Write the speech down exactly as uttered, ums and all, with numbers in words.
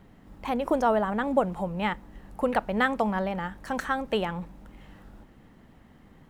แทนที่คุณจะเอาเวลานั่งบ่นผมเนี่ยคุณกลับไปนั่งตรงนั้นเลยนะข้างๆเตียง